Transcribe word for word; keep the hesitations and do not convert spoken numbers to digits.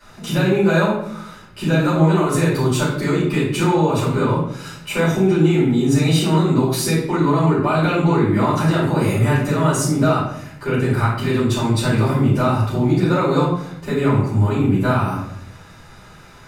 기다림인가요? 기다리다 보면 어느새 도착되어 있겠죠 하셨고요. 최홍주님, 인생의 신호는 녹색불, 노란불, 빨간불 명확하지 않고 애매할 때가 많습니다. 그럴 땐 갓길에 좀 정차기도 합니다. 도움이 되더라고요. 태대형 굿모닝입니다.